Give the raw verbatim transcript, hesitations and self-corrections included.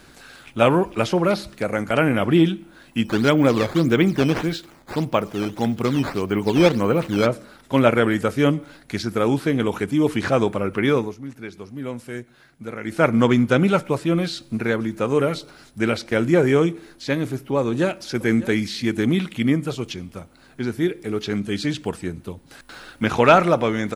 Las obras, que arrancarán en abril y tendrán una duración de veinte meses, son parte del compromiso del Gobierno de la ciudad con la rehabilitación, que se traduce en el objetivo fijado para el periodo dos mil tres a dos mil once de realizar noventa mil actuaciones rehabilitadoras, de las que al día de hoy se han efectuado ya setenta y siete mil quinientas ochenta, es decir, el ochenta y seis por ciento. Mejorar la pavimentación